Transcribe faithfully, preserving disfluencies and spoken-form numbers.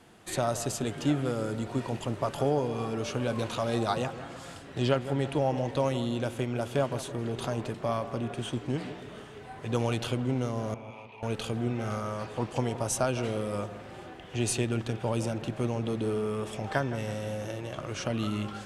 C'est assez sélectif, euh, du coup ils ne comprennent pas trop. Euh, le cheval il a bien travaillé derrière. Déjà le premier tour en montant, il, il a failli me la faire parce que le train n'était pas, pas du tout soutenu. Et devant les tribunes, euh, devant les tribunes euh, pour le premier passage, euh, j'ai essayé de le temporiser un petit peu dans le dos de Franck Kahn, mais le cheval il,